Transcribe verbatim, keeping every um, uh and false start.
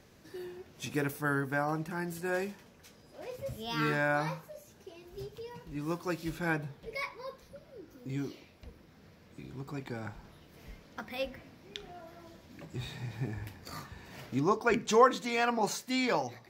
Did you get it for Valentine's Day? Yeah. Yeah. Candy here? You look like you've had. We got more candy. You. You look like a. A pig. You look like George the Animal Steele.